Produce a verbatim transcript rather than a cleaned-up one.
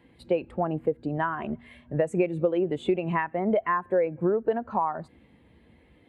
State twenty fifty-nine. Investigators believe the shooting happened after a group in a car